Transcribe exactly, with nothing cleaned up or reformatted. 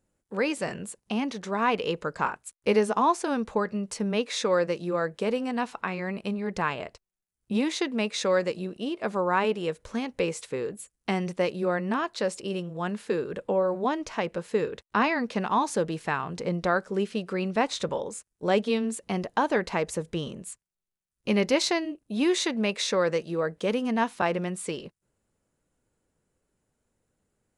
raisins, and dried apricots. It is also important to make sure that you are getting enough iron in your diet. You should make sure that you eat a variety of plant-based foods and that you are not just eating one food or one type of food. Iron can also be found in dark leafy green vegetables, legumes, and other types of beans. In addition, you should make sure that you are getting enough vitamin C.